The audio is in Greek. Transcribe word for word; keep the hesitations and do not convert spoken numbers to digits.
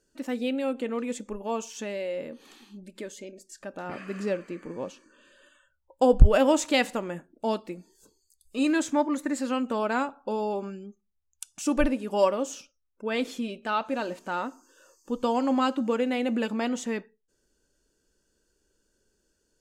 ότι θα γίνει ο καινούριος υπουργός ε, δικαιοσύνης της κατά δεν ξέρω τι υπουργός. Όπου εγώ σκέφτομαι ότι είναι ο Σιμόπουλος τρεις σεζόν τώρα, ο σούπερ δικηγόρος που έχει τα άπειρα λεφτά, που το όνομά του μπορεί να είναι μπλεγμένο σε